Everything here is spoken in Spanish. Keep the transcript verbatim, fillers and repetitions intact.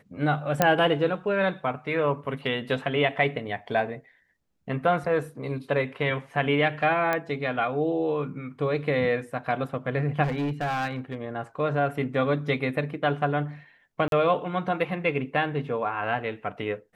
No, o sea, dale, yo no pude ver el partido porque yo salí de acá y tenía clase. Entonces, entre que salí de acá, llegué a la U, mm, tuve que sacar los papeles de la visa, imprimir unas cosas y luego llegué cerquita al salón. Cuando veo un montón de gente gritando, yo, ah, dale el partido.